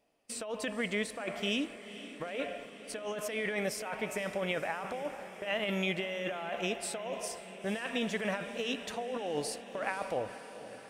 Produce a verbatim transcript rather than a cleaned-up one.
Salted reduced by key, right? So let's say you're doing the stock example and you have apple and you did uh, eight salts, then that means you're going to have eight totals for apple.